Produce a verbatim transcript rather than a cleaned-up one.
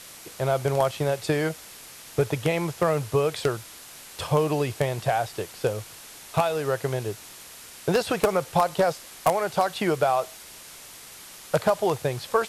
and I've been watching that too. But the Game of Thrones books are totally fantastic, so highly recommended. And this week on the podcast, I want to talk to you about a couple of things. First